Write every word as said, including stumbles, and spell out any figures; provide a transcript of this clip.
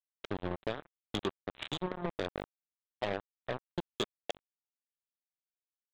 Zylinder bietet verschiedene Modelle, auch als Dichtungsfläche.